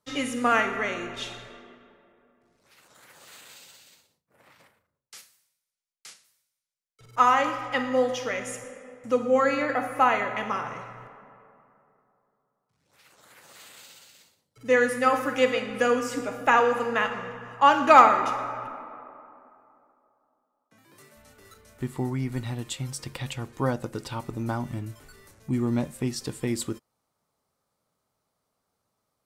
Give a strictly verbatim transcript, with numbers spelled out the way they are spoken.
is my rage. I am Moltres, the warrior of fire am I. There is no forgiving those who befoul the mountain. On guard! Before we even had a chance to catch our breath at the top of the mountain, we were met face to face with